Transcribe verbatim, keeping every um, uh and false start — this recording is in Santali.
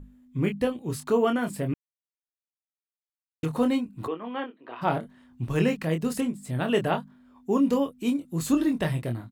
ᱢᱤᱫᱴᱟᱝ ᱩᱥᱠᱟᱹᱣᱟᱱᱟᱜ ᱥᱮᱢᱞᱮᱫ ᱡᱚᱠᱷᱚᱱ ᱤᱧ ᱜᱚᱱᱚᱝᱟᱱ ᱜᱟᱦᱟᱨ ᱵᱷᱟᱹᱞᱟᱹᱭ ᱠᱟᱹᱭᱫᱩᱥ ᱤᱧ ᱥᱮᱬᱟ ᱞᱮᱫᱟ ᱩᱱᱫᱚ ᱤᱧ ᱩᱥᱩᱞ ᱨᱤᱧ ᱛᱟᱦᱮᱸ ᱠᱟᱱᱟ ᱾